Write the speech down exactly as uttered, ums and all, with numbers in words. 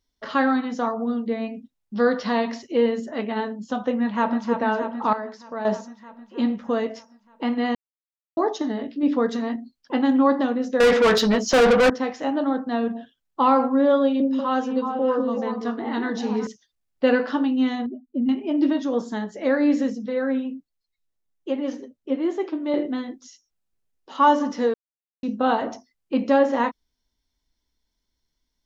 Chiron is our wounding. Vertex is, again, something that happens without happens, our express happens, happens, input. Happens, and then fortunate, it can be fortunate. And then North Node is very fortunate. So the vertex and the North Node are really positive forward momentum energies that are coming in in an individual sense. Aries is very, it is, it is a commitment, positive, but it does act